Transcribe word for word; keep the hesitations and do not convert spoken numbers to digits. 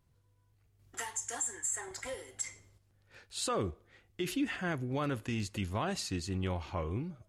That doesn't sound good. So, if you have one of these devices in your home